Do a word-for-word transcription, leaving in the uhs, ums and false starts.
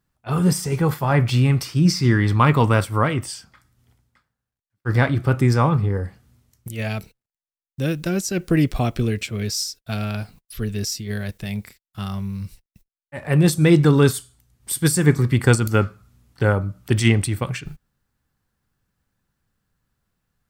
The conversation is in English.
Oh, the Seiko five G M T series. Michael, that's right. Forgot you put these on here. Yeah. That, that's a pretty popular choice uh, for this year, I think. Um, and this made the list specifically because of the the, the G M T function.